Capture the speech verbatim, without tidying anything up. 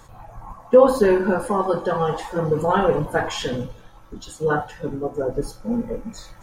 Also, her father died from a viral infection, which has left her mother despondent.